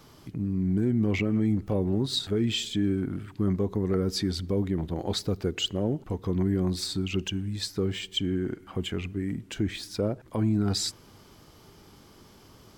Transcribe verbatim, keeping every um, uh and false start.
My możemy im pomóc wejść w głęboką relację z Bogiem, tą ostateczną, pokonując rzeczywistość chociażby jej czyśćca. Oni nas